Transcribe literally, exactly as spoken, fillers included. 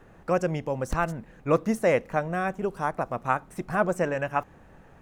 ก็จะมีโปรโมชั่นลดพิเศษครั้งหน้าที่ลูกค้ากลับมาพัก สิบห้าเปอร์เซ็นต์ เลยนะครับ